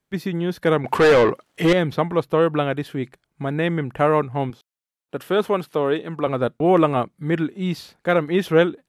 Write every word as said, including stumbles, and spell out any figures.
B C News Karam Creole, A M sample story blanga this week. My name is Tyrone Holmes. That first one story in blanga that war langa Middle East, Karam Israel,